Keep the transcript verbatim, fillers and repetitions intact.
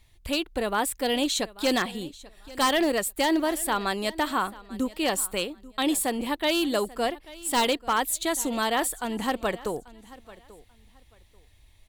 थेट प्रवास करणे शक्य नाही, कारण रस्त्यांवर सामान्यतः धुके असते आणि संध्याकाळी लवकर साडेपाचच्या सुमारास अंधार पडतो.